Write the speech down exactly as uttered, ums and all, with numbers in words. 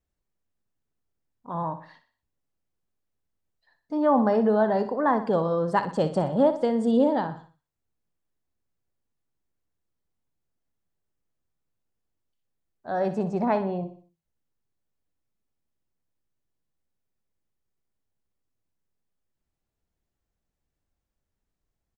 Ờ. Thế nhưng mà mấy đứa đấy cũng là kiểu dạng trẻ trẻ hết, Gen Z hết à? Ờ, chín chín hai nghìn.